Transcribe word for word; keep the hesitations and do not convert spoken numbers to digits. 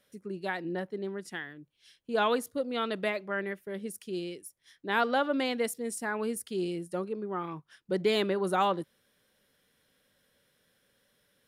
practically got nothing in return. He always put me on the back burner for his kids. Now, I love a man that spends time with his kids. Don't get me wrong. But damn, it was all the